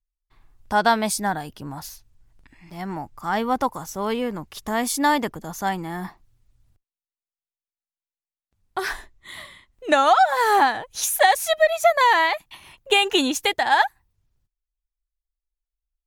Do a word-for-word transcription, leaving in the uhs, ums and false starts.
ただ飯なら行きます。でも会話とかそういうの期待しないでくださいね。あ、ノア、久しぶりじゃない。元気にしてた？